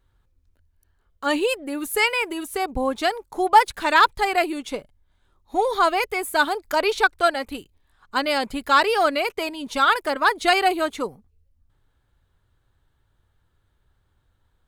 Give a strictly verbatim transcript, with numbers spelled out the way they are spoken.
અહીં દિવસે ને દિવસે ભોજન ખૂબ જ ખરાબ થઈ રહ્યું છે. હું હવે તે સહન કરી શકતો નથી અને અધિકારીઓને તેની જાણ કરવા જઈ રહ્યો છું.